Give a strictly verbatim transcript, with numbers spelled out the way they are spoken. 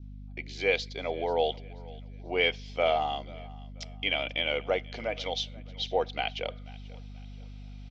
exist in a world with, um, you know, in a right conventional sports matchup.